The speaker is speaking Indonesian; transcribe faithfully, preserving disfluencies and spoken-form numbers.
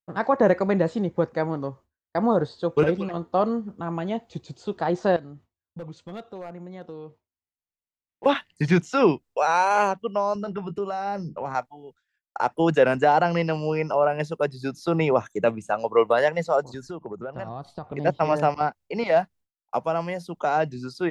Aku ada rekomendasi nih buat kamu tuh. Kamu harus cobain boleh, boleh. nonton namanya Jujutsu Kaisen. Bagus banget tuh animenya tuh. Wah, Jujutsu. Wah, aku nonton kebetulan. Wah, aku aku jarang-jarang nih nemuin orang yang suka Jujutsu nih. Wah, kita bisa ngobrol banyak nih soal Jujutsu. Kebetulan kan Cocok kita nih ya. sama-sama ini ya, apa namanya suka Jujutsu